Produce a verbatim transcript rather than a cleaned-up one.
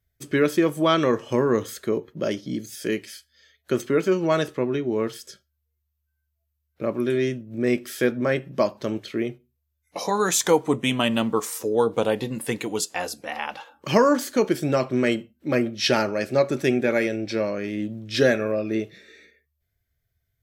Conspiracy of One or Horoscope by Eve six. Conspiracy of One is probably worst. Probably makes it my bottom three. Horoscope would be my number four, but I didn't think it was as bad. Horoscope is not my, my genre. It's not the thing that I enjoy generally.